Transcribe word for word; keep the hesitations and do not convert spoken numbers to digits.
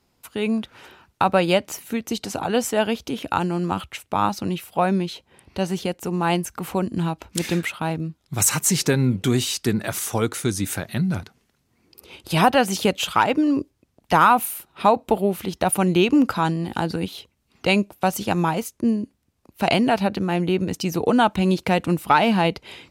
aufregend. Aber jetzt fühlt sich das alles sehr richtig an und macht Spaß und ich freue mich, dass ich jetzt so meins gefunden habe mit dem Schreiben. Was hat sich denn durch den Erfolg für Sie verändert? Ja, dass ich jetzt schreiben darf, hauptberuflich davon leben kann. Also ich denke, was sich am meisten verändert hat in meinem Leben, ist diese Unabhängigkeit und Freiheit,